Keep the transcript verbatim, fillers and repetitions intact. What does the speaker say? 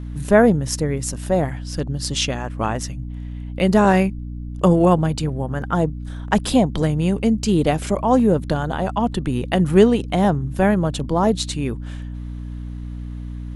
"Very mysterious affair," said Missus Shadd, rising. "And I... Oh, well, my dear woman, I... I can't blame you. Indeed, after all you have done, I ought to be, and really am, very much obliged to you.